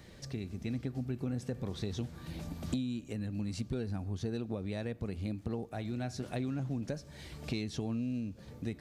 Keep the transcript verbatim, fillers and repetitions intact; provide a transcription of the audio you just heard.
Que, que tienen que cumplir con este proceso, y en el municipio de San José del Guaviare, por ejemplo, hay unas, hay unas juntas que son de